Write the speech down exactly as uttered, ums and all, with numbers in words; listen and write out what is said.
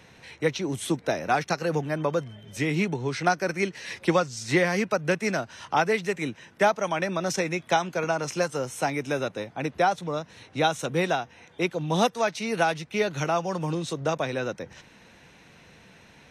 याची उत्सुकता आहे। राज ठाकरे भोंग्यांबाबत जेही घोषणा करतील किंवा ज्याही पद्धतीनं आदेश देतील त्याप्रमाणे मनसैनिक काम करणार असल्याचं सांगितलं जात आहे आणि त्याचमुळे या सभेला एक महत्त्वाची राजकीय घडामोड म्हणून सुद्धा पाहिलं जाते।